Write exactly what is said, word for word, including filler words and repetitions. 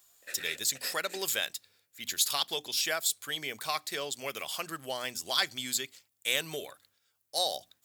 Today, this incredible event features top local chefs, premium cocktails, more than one hundred wines, live music, and more. All